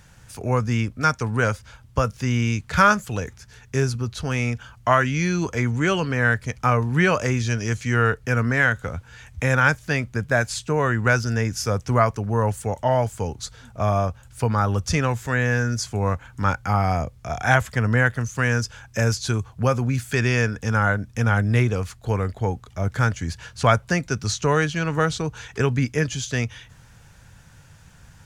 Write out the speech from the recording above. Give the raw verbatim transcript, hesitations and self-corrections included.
or the, not the rift, but the conflict is between, are you a real American, a real Asian if you're in America? And I think that that story resonates uh, throughout the world for all folks, uh, for my Latino friends, for my uh, uh, African American friends, as to whether we fit in in our in our native quote unquote uh, countries. So I think that the story is universal. It'll be interesting.